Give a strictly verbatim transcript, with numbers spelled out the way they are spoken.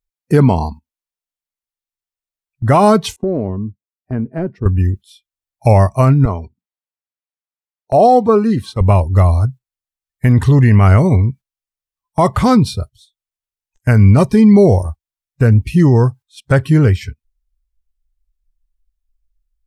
Imam. God's form and attributes are unknown. All beliefs about God, including my own, are concepts and nothing more than pure speculation.